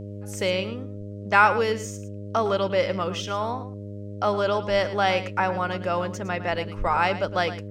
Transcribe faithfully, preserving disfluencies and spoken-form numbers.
sing, that was a little bit emotional, a little bit like I want to go into my bed and cry, but like